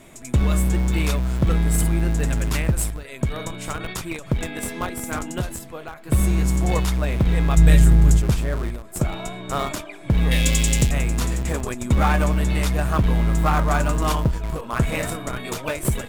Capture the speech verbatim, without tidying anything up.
What's the deal? Looking sweeter than a banana splitting. Girl, I'm trying to peel. And this might sound nuts, but I can see it's foreplay. In my bedroom, put your cherry on top. Huh? Yeah. Hey. And when you ride on a nigga, I'm gonna ride right along. Put my hands around your waist, let